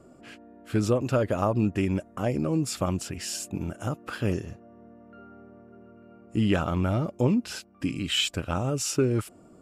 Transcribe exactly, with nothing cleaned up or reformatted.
Für Sonntagabend, den einundzwanzigsten April. Jana und die Straße